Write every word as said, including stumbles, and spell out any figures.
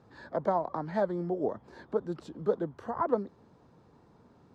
about um, having more. But the, but the problem